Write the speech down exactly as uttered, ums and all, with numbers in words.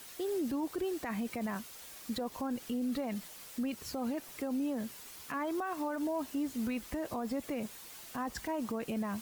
ᱤᱧ ᱫᱩᱠ ᱨᱤᱧ ᱛᱟᱦᱮᱸ ᱠᱟᱱᱟ ᱡᱚᱠᱷᱚᱱ ᱤᱧᱨᱮᱱ ᱢᱤᱫ ᱥᱚᱦᱮᱫ ᱠᱟᱹᱢᱤᱭᱟᱹ ᱟᱭᱢᱟ ᱦᱚᱲᱢᱚ ᱦᱤᱸᱥ ᱵᱤᱨᱛᱷᱟᱹ ᱚᱡᱮᱛᱮ ᱟᱪᱠᱟᱭ ᱜᱚᱡ ᱮᱱᱟ ᱾